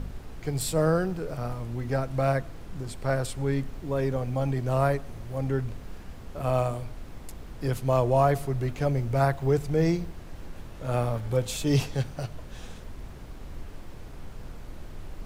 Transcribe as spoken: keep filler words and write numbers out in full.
concerned. Uh, we got back this past week late on Monday night, wondered uh, if my wife would be coming back with me, uh, but she